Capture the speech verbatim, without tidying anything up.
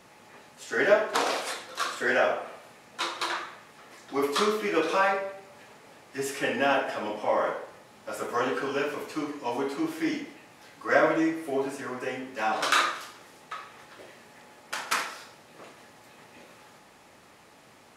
Straight up, straight out. With two feet of pipe, this cannot come apart. That's a vertical lift of two, over two feet. Gravity forces everything down.